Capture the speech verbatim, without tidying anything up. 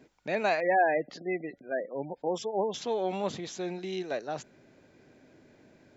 Then like yeah, actually the- like almo- also also almost recently like last